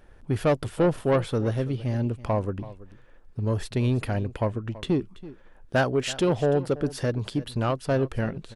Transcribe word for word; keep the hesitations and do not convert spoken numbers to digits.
We felt the full force of the heavy hand of poverty, the most stinging kind of poverty too, that which still holds up its head and keeps an outside appearance,